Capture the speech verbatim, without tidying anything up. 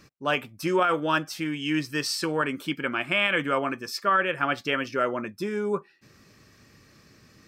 Like, do I want to use this sword and keep it in my hand, or do I want to discard it? How much damage do I want to do?